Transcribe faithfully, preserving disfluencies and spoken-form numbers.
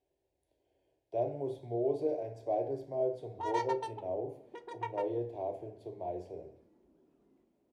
Dann muss Mose ein zweites Mal zum Horeb hinauf, um neue Tafeln zu meißeln.